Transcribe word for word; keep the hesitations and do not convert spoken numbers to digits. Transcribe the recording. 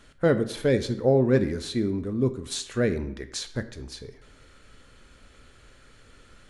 Herbert's face had already assumed a look of strained expectancy.